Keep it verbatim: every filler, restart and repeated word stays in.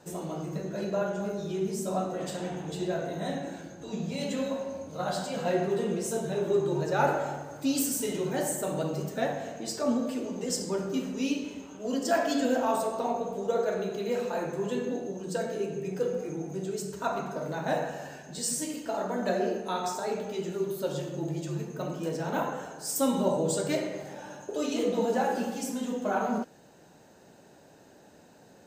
संबंधित है। कई बार जो है ये भी सवाल परीक्षा में पूछे जाते हैं। तो ये जो राष्ट्रीय हाइड्रोजन मिशन है वो दो हज़ार तीस से जो है संबंधित है। इसका मुख्य उद्देश्य बढ़ती हुई ऊर्जा की जो है आवश्यकताओं को पूरा करने के लिए हाइड्रोजन को ऊर्जा के एक विकल्प के रूप में जो स्थापित करना है, जिससे कि कार्बन डाइऑक्साइड के जो है उत्सर्जन को भी जो है कम किया जाना संभव हो सके। तो ये दो हज़ार इक्कीस में जो प्रारंभ